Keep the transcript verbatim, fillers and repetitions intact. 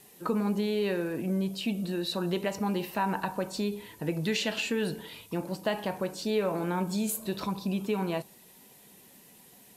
commandé euh, une étude sur le déplacement des femmes à Poitiers avec deux chercheuses et on constate qu'à Poitiers, en indice de tranquillité, on est à